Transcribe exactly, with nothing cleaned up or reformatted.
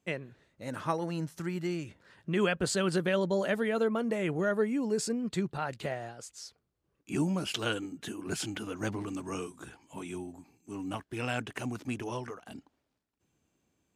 In. And Halloween three D. New episodes available every other Monday, wherever you listen to podcasts. You must learn to listen to the Rebel and the Rogue, or you will not be allowed to come with me to Alderaan.